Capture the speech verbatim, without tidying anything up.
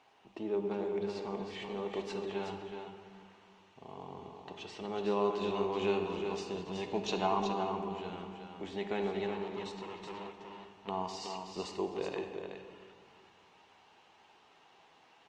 v té době, kdy jsme už měli pocit, že to přestaneme dělat, že, nebo že vlastně to někomu předáme, nebo že už vznikají nový město, nás zastoupí.